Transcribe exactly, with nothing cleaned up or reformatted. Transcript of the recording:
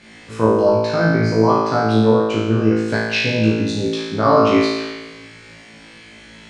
for a long time, because a lot of times in order to really affect change with these new technologies,